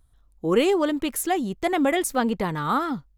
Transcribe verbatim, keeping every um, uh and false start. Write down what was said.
ஒரே ஒலிம்பிக்ஸ்ல இத்தனை மெடல்ஸ் வாங்கிட்டானா!